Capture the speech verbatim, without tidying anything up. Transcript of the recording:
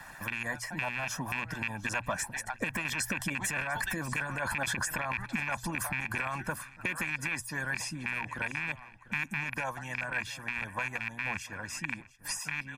влиять на нашу внутреннюю безопасность. Это и жестокие теракты в городах наших стран, и наплыв мигрантов, это и действия России на Украине, и недавнее наращивание военной мощи России в Сирии